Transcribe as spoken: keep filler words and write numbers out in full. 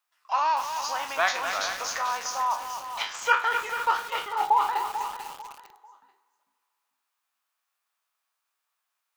Ah, flaming torch, the sky's off. Sorry, fucking what?